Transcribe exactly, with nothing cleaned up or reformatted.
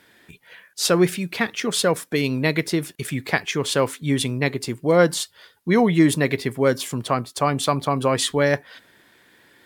So if you catch yourself being negative, if you catch yourself using negative words, we all use negative words from time to time. Sometimes I swear.